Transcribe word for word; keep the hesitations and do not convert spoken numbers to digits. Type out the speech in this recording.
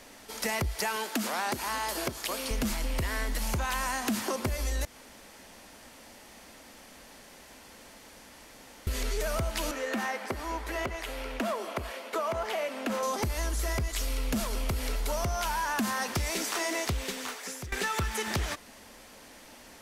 that don't ride, working at nine to five. Oh baby, your booty like two planets. Go ahead and go ham sandwich. Whoa, I can't stand it. You know what to do.